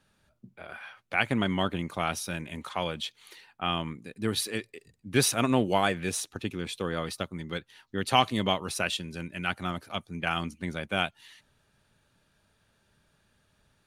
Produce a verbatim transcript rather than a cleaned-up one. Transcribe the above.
uh, back in my marketing class and in college, um, there was it, this, I don't know why this particular story always stuck with me, but we were talking about recessions and, and economic ups and downs and things like that.